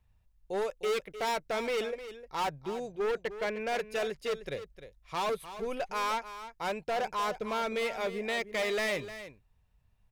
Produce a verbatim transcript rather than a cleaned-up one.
ओ एकटा तमिल आ दू गोट कन्नड़ चलचित्र हाउसफुल आ अंतरात्मा में अभिनय कयलनि।